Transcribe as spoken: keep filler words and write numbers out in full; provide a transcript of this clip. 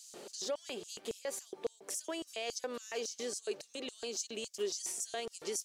João Henrique ressaltou que são em média mais de dezoito milhões de litros de sangue